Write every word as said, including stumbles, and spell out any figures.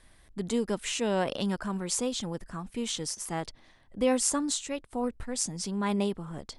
The Duke of Shi, in a conversation with Confucius, said, "There are some straightforward persons in my neighborhood,